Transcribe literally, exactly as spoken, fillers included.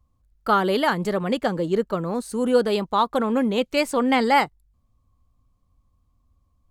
காலைல அஞ்சரை மணிக்கு அங்க இருக்கணும், சூர்யோதயம் பாக்கணும்னு நேத்தே சொன்னேன்ல...